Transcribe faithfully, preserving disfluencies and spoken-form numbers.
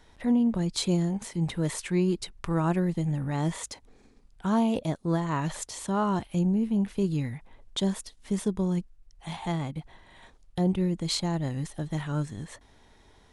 Turning by chance into a street broader than the rest, I at last saw a moving figure just visible ahead under the shadows of the houses.